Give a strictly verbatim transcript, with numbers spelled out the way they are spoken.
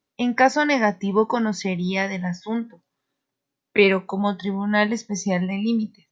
En caso negativo conocería del asunto, pero como Tribunal Especial de Límites.